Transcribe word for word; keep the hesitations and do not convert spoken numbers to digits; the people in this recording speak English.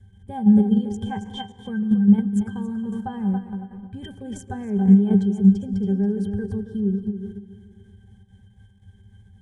Then the leaves catch, forming an immense column of fire, beautifully spired on the edges and tinted a rose-purple hue.